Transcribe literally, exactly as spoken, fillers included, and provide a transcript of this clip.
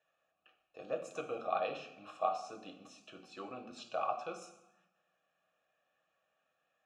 Der letzte Bereich umfasste die Institutionen des Staates,